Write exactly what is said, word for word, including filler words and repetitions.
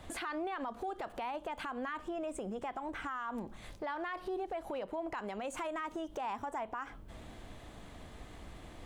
ฉันเนี่ยมาพูดกับแกให้แกทำหน้าที่ในสิ่งที่แกต้องทำแล้วหน้าที่ที่ไปคุยกับผู้กำกับเนี่ยไม่ใช่หน้าที่แกเข้าใจปะ